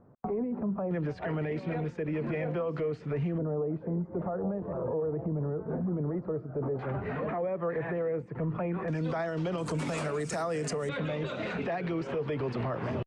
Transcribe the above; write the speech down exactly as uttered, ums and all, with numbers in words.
Any complaint of discrimination in the city of Danville goes to the Human Relations Department or the Human Re Human Resources Division. However, if there is a complaint, an environmental complaint or retaliatory complaint, that goes to the legal department.